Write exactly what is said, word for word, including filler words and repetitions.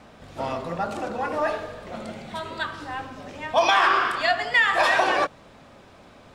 Oh, kalau bagus lagu mana, oi? Homak sama ya. Homak. Ya benar.